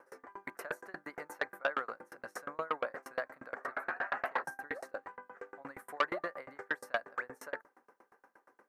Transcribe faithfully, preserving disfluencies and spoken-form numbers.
We tested the insect virulence in a similar way to that conducted for the P K S three study. Only forty to eighty percent of insect